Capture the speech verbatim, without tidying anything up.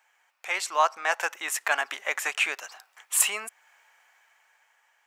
page load method is gonna be executed. Since